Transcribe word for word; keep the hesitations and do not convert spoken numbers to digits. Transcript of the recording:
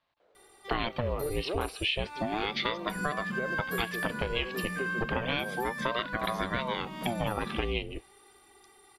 Поэтому весьма существенная часть доходов от экспорта нефти направляется на цели образования и здравоохранения.